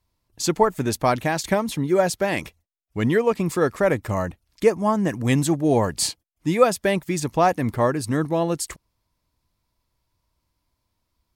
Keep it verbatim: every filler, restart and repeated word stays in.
Support for this podcast comes from U S. Bank. When you're looking for a credit card, get one that wins awards. The U S. Bank Visa Platinum Card is NerdWallet's... Tw-